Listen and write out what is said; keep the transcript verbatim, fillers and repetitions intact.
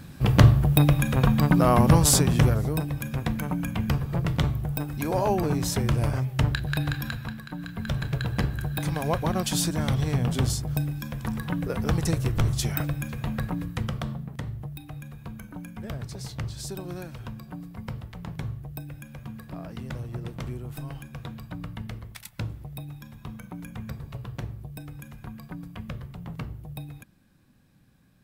No, don't say you gotta go. You always say that. Come on, why, why don't you sit down here and just let, let me take your picture. Yeah, just just sit over there. Uh, you know you look beautiful.